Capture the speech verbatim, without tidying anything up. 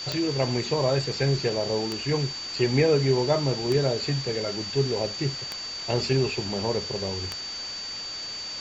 ha sido transmisora de esa esencia de la revolución. Sin miedo a equivocarme, pudiera decirte que la cultura y los artistas han sido sus mejores protagonistas.